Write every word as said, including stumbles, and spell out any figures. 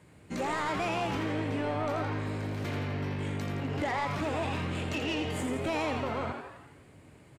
やれるよだっていつでも